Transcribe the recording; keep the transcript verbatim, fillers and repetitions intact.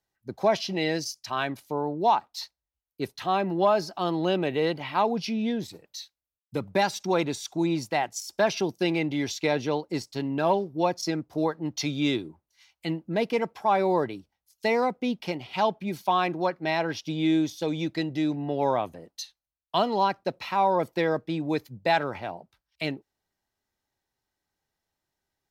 The question is, time for what? If time was unlimited, how would you use it? The best way to squeeze that special thing into your schedule is to know what's important to you and make it a priority. Therapy can help you find what matters to you so you can do more of it. Unlock the power of therapy with BetterHelp. And